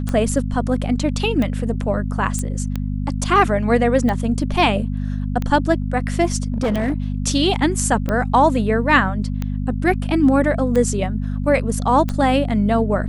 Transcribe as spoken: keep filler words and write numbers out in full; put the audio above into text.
place of public entertainment for the poorer classes, a tavern where there was nothing to pay, a public breakfast, dinner, tea, and supper all the year round, a brick-and-mortar Elysium where it was all play and no work.